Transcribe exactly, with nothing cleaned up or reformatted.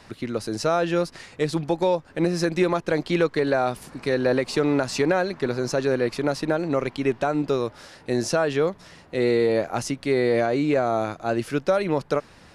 los ensayos. Es un poco, en ese sentido, más tranquilo que la, que la elección nacional, que los ensayos de la elección nacional, no requiere tanto ensayo, eh, así que ahí a, a disfrutar y mostrar.